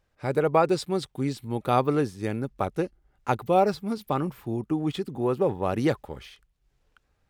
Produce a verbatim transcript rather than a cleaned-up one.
حیدرآبادس منٛز کوئز مقابلہٕ زیننہٕ پتہٕ اخبارس منٛز پنن فوٹو وٕچھتھ گوس بہٕ واریاہ خوش۔